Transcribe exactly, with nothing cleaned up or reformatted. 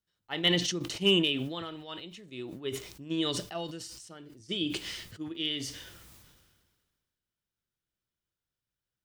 I managed to obtain a one-on-one interview with Neil's eldest son, Zeke, who is